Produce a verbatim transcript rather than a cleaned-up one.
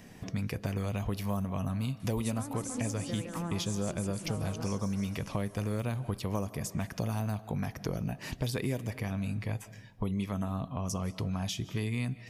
minket előre, hogy van valami, de ugyanakkor ez a hit és ez a, ez a csodás dolog, ami minket hajt előre, hogyha valaki ezt megtalálna, akkor megtörne. Persze érdekel minket, hogy mi van a, az ajtó másik végén,